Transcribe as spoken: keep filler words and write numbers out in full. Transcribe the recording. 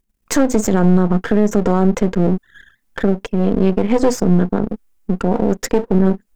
잊혀지질 않나 봐. 그래서 너한테도 그렇게 얘기를 해줬었나 봐. 그러니까 어떻게 보면